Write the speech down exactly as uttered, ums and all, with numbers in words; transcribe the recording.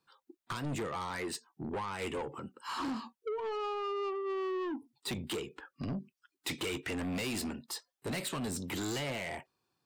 and your eyes wide open. Whoa! To gape. Hmm? To gape in amazement. The next one is glare.